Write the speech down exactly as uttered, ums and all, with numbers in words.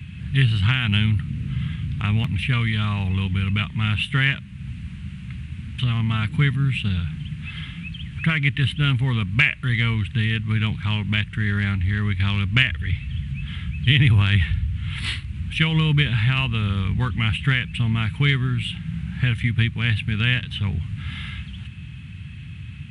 This is High Noon. I want to show y'all a little bit about my strap, some of my quivers. Uh, try to get this done before the battery goes dead. We don't call it a battery around here, we call it a battery. Anyway, show a little bit how to work my straps on my quivers. Had a few people ask me that, so